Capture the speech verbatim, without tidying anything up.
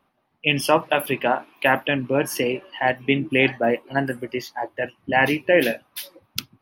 In South Africa, Captain Birdseye had been played by another British actor, Larry Taylor.